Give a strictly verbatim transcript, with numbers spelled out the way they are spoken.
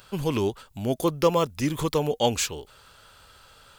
হল মোকদ্দমার দীর্ঘতম অংশ।